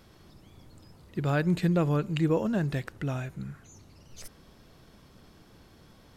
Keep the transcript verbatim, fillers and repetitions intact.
Die beiden Kinder wollten lieber unentdeckt bleiben.